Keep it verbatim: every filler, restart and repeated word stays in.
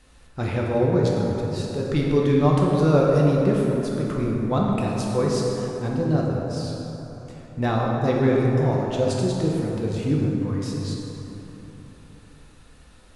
I have always noticed that people do not observe any difference between one cat's voice and another's. Now, they really are just as different as human voices.